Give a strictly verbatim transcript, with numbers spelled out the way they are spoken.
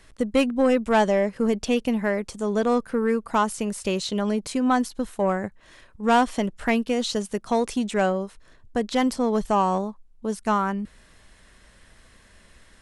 The big boy brother who had taken her to the little Karoo crossing station only two months before, rough and prankish as the colt he drove, but gentle withal, was gone.